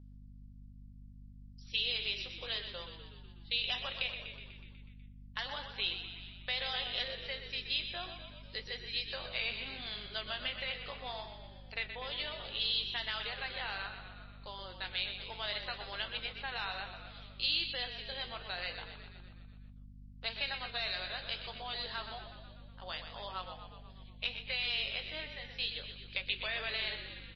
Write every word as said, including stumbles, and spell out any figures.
Sí, es por eso. Sí, es porque algo así. Pero el, el sencillito, el sencillito es mmm, normalmente es como repollo y zanahoria rallada, con, también como aderezada como una mini ensalada y pedacitos de mortadela. ¿Ves que es la mortadela, verdad? Es como el jamón, ah, bueno, o jamón. Este, ese es el sencillo, que aquí puede valer